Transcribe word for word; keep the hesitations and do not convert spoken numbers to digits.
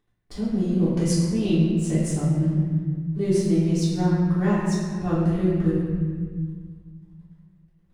"Tell me of this queen," said Solomon, loosening his rough grasp upon the hoop.